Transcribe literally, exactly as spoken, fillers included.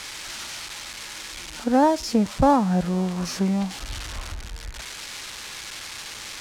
братья по оружию.